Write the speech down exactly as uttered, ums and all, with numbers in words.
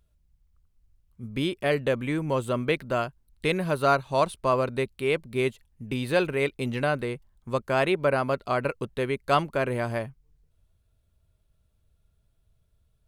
B L W ਮੋਜ਼ੰਬੀਕ ਦਾ ਤਿੰਨ ਹਜ਼ਾਰ horse power ਦੇ ਕੇਪ ਗੇਜ ਡੀਜ਼ਲ ਰੇਲ ਇੰਜਣਾਂ ਦੇ ਵੱਕਾਰੀ ਬਰਾਮਦ ਆਰਡਰ ਉੱਤੇ ਵੀ ਕੰਮ ਕਰ ਰਿਹਾ ਹੈ।